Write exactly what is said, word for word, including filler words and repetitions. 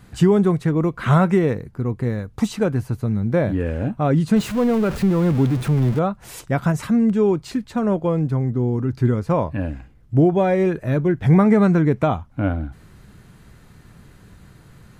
지원 정책으로 강하게 그렇게 푸시가 됐었었는데 예. 아, 이천십오 년 같은 경우에 모디 총리가 약 한 삼조 칠천억 원 정도를 들여서 예. 모바일 앱을 백만 개 만들겠다. 예.